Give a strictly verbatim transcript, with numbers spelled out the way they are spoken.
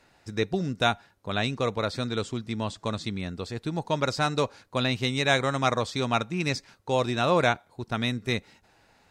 de punta con la incorporación de los últimos conocimientos. Estuvimos conversando con la ingeniera agrónoma Rocío Martínez, coordinadora justamente